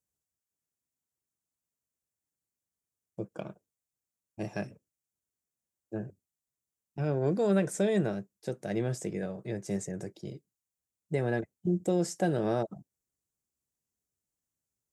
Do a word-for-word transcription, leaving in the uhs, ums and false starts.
そっか。はいはい。うん。あ、僕もなんかそういうのはちょっとありましたけど、幼稚園生の時。でもなんか、奮闘したのは